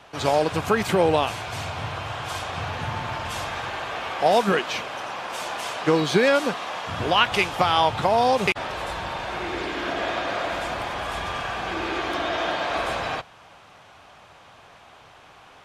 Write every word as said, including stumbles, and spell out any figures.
All at the free throw line. Aldridge goes in, blocking foul called.